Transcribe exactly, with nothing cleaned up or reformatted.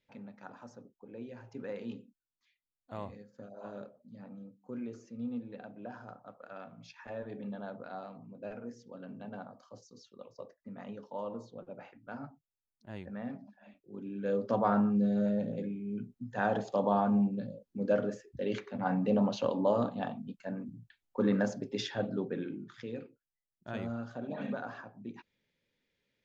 انك على حسب الكلية هتبقى ايه. اه آه، ف يعني كل السنين اللي قبلها ابقى مش حابب ان انا ابقى مدرس، ولا ان انا اتخصص في دراسات اجتماعية خالص ولا بحبها. ايوه تمام. وال- وطبعا آه، ال- انت عارف طبعا مدرس التاريخ كان عندنا ما شاء الله، يعني كان كل الناس بتشهد له بالخير. ايوه فخلاني بقى حبي